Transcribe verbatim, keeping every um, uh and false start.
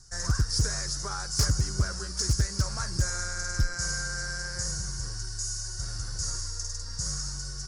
Stash spots everywhere in case they know my name.